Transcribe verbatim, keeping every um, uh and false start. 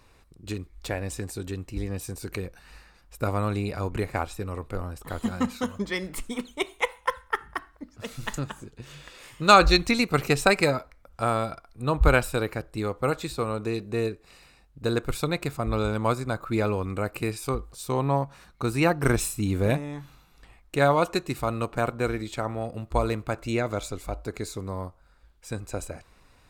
Gen- cioè nel senso gentili, nel senso che stavano lì a ubriacarsi e non rompevano le scatole a nessuno. Gentili. Sì. No, gentili perché sai che uh, non per essere cattivo, però ci sono de- de- delle persone che fanno l'elemosina qui a Londra che so- sono così aggressive eh. che a volte ti fanno perdere, diciamo, un po' l'empatia verso il fatto che sono senza sé.